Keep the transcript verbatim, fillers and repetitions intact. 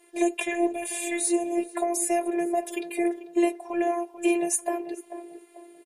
Les cubes fusionnés conservent le matricule, les couleurs et le stade.